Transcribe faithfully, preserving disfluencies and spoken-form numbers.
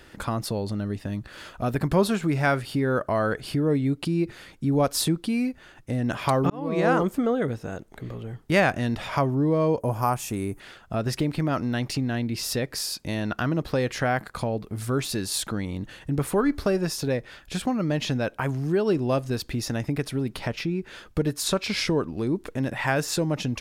consoles and everything. Uh, the composers we have here are Hiroyuki Iwatsuki and Haruo. Oh yeah, I'm familiar with that composer. Yeah, and Haruo Ohashi. Uh, this game came out in nineteen ninety-six, and I'm going to play a track called Versus Screen. And before we play this today, I just wanted to mention that I really love this piece, and I think it's really catchy, but it's such a short loop, and it has so much